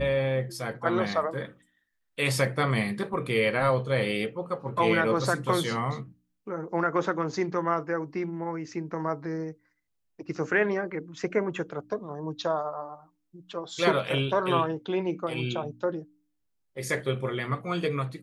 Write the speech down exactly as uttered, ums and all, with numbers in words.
Pues lo saben. Exactamente. Exactamente, porque era otra época, O porque una era otra cosa con, situación. claro, o una cosa con síntomas de autismo y síntomas de esquizofrenia, que sí que hay muchos trastornos, hay muchas, muchos Claro, el, subtrastornos el, y clínicos, hay muchas el, historias. exacto, el problema con el diagnóstico